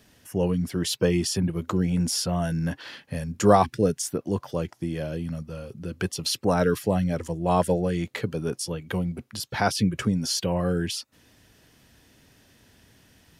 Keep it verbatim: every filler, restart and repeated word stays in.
flowing through space into a green sun, and droplets that look like the uh, you know the the bits of splatter flying out of a lava lake, but that's like going just passing between the stars.